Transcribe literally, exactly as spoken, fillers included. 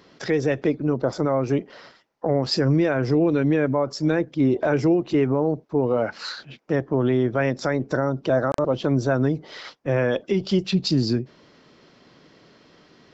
très à pic, nos personnes âgées. On s'est remis à jour, on a mis un bâtiment qui est à jour, qui est bon pour, euh, pour les vingt-cinq, trente, quarante prochaines années euh, et qui est utilisé.